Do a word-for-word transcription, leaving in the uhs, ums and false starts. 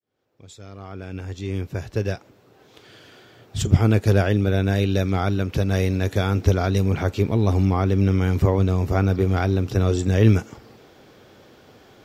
وسار على نهجهم فاهتدى. سبحانك لا علم لنا إلا ما علمتنا إنك أنت العليم الحكيم. اللهم علمنا ما ينفعنا وانفعنا بما علمتنا وزدنا علما.